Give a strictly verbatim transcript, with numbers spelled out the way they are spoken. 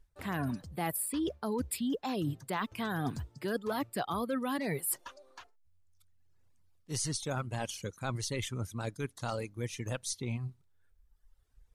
Com. That's C O T A dot com. Good luck to all the runners. This is John Batchelor, conversation with my good colleague Richard Epstein.